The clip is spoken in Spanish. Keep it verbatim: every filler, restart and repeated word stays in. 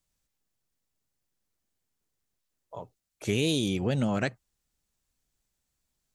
Ok, bueno, ahora